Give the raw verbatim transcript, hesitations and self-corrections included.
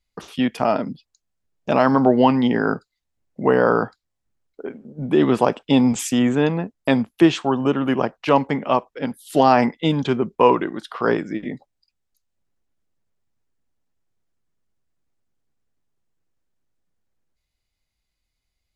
a few times. And I remember one year where it was like in season and fish were literally like jumping up and flying into the boat. It was crazy.